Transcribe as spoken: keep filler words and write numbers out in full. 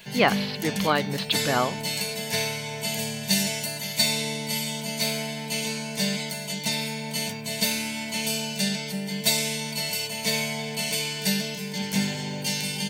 "Yes," replied Mister Bell.